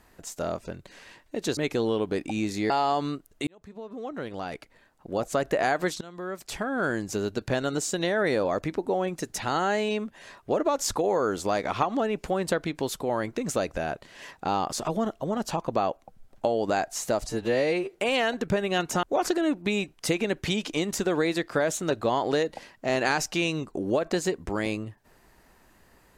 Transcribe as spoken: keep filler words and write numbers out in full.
stuff, and it just make it a little bit easier. Um, you know, people have been wondering, like, what's like the average number of turns? Does it depend on the scenario? Are people going to time? What about scores? Like, how many points are people scoring? Things like that. Uh, so I want I want to talk about all that stuff today, and depending on time, we're also going to be taking a peek into the Razor Crest and the Gauntlet and asking, what does it bring